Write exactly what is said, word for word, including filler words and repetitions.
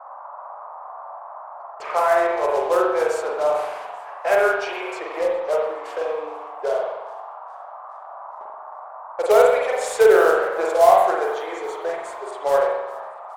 time of alertness, enough energy to get everything done. And so as we consider this offer that Jesus makes this morning,